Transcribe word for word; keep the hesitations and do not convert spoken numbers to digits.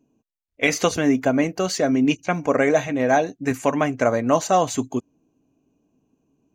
Estos medicamentos se administran por regla general de forma intravenosa o subcutánea.